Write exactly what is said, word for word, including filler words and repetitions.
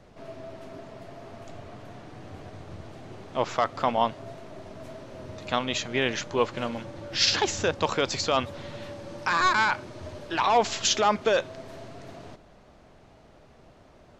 Oh fuck, come on. Ich kann doch nicht schon wieder die Spur aufgenommen. Scheiße, doch hört sich so an. Ah, lauf, Schlampe.